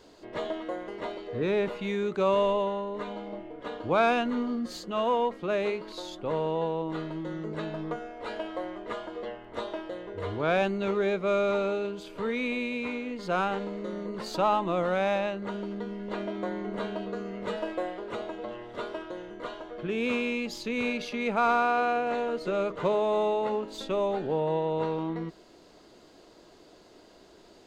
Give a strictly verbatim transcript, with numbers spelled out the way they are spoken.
If you go when snowflakes storm, when the rivers freeze and summer ends, please see she has a coat so warm.